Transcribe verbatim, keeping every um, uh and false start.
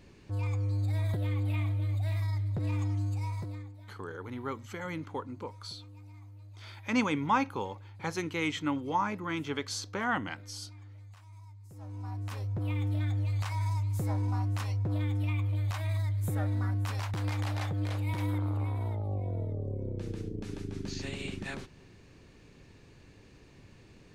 career when he wrote very important books. Anyway, Michael has engaged in a wide range of experiments